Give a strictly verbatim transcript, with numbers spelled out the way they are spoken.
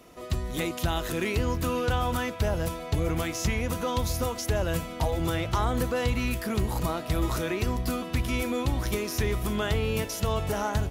Jy kla gereeld oor al my pelle, oor my sewe golfstokstelle. Al my aande by die kroeg maak jou gereeld ook bietjie moeg. Jy sê vir my ek's not te hard.